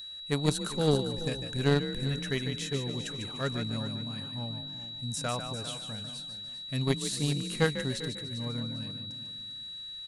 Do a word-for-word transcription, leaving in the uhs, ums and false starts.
It was cold with that bitter, penetrating chill which we hardly know in my home in southwest France, and which seemed characteristic of northern land.